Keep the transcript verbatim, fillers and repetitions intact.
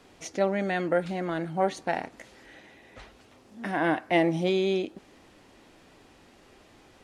I still remember him on horseback, uh, and he